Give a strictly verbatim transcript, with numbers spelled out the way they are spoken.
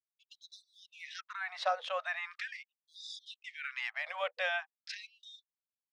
හතරවෙනි සංශෝධනයෙන් කළේ නීතිවරණය වෙනුවට